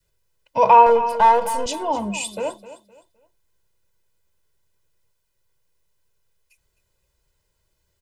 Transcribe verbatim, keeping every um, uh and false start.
O alt, altıncı mı olmuştu?